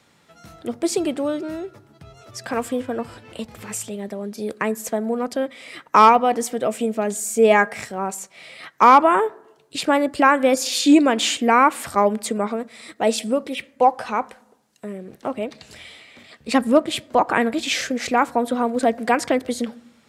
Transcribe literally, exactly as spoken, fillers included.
Noch ein bisschen gedulden. Es kann auf jeden Fall noch etwas länger dauern, die ein, zwei Monate. Aber das wird auf jeden Fall sehr krass. Aber ich meine, Plan wäre es, hier mal einen Schlafraum zu machen, weil ich wirklich Bock habe. Ähm, okay. Ich habe wirklich Bock, einen richtig schönen Schlafraum zu haben, wo es halt ein ganz kleines bisschen